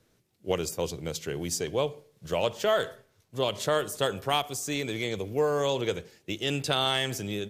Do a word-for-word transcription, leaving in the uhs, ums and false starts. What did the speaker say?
What is Fellowship of the Mystery? We say, well, draw a chart. Draw a chart starting prophecy in the beginning of the world. We got the, the end times, and you